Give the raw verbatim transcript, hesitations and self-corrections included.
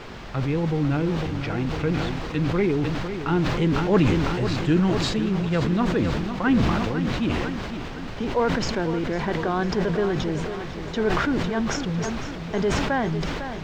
Available now in giant print, in braille, and in audio as Do Not See, We Have Nothing by Madeline here. The orchestra leader had gone to the villages to recruit youngsters, and his friend,